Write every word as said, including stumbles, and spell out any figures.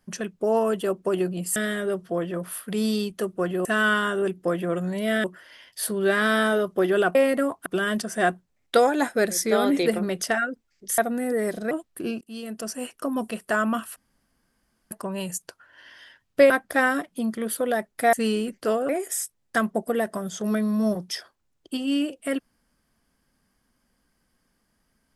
mucho el pollo, pollo guisado, pollo frito, pollo asado, el pollo horneado, sudado, pollo a la pero a plancha, o sea, todas las De todo versiones tipo. desmechadas, carne de res, y, y entonces es como que estaba más fácil con esto. Pero acá incluso la carne, sí, todo es, tampoco la consumen mucho. Y el